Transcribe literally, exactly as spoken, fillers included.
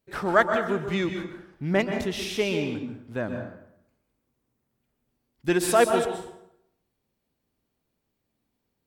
corrective rebuke meant to shame them. The disciples